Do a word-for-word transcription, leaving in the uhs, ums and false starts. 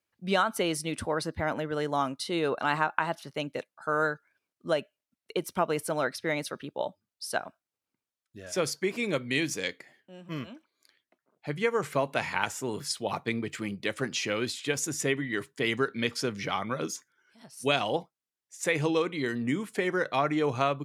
Beyonce's new tour is apparently really long too, and I have I have to think that her like it's probably a similar experience for people. So, yeah. So speaking of music, mm-hmm. have you ever felt the hassle of swapping between different shows just to savor your favorite mix of genres? Yes. Well, say hello to your new favorite audio hub